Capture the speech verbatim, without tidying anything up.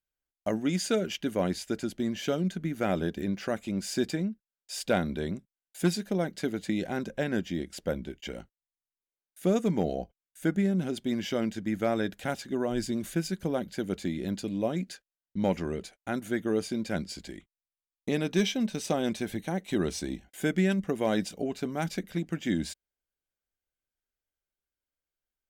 A research device that has been shown to be valid in tracking sitting, standing, physical activity and energy expenditure. Furthermore, Fibion has been shown to be valid categorizing physical activity into light, moderate, and vigorous intensity. In addition to scientific accuracy, Fibion provides automatically produced